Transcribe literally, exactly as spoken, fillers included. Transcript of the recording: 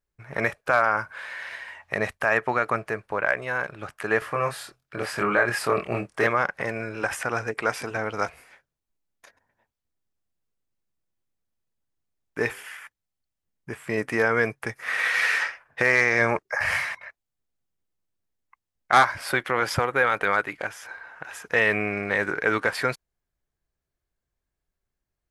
En esta, en esta época contemporánea, los teléfonos, los celulares son un tema en las salas de clases, la verdad. Def- definitivamente. Eh, ah, soy profesor de matemáticas as- en edu- educación.